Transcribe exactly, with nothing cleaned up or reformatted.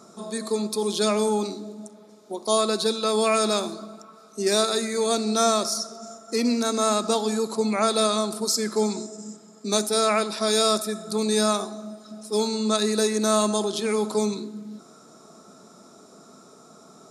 ربكم ترجعون. وقال جل وعلا: يا أيها الناس إنما بغيكم على أنفسكم متاع الحياة الدنيا ثم إلينا مرجعكم